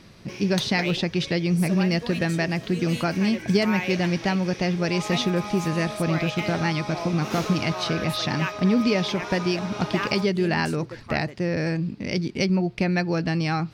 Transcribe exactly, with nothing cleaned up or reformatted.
igazságosak is legyünk, meg minél több embernek tudjunk adni. A gyermekvédelmi támogatásban részesülők tízezer forintos utalványokat fognak kapni egységesen. A nyugdíjasok pedig, akik egyedülállók, tehát egy, egymaguk kell megoldani a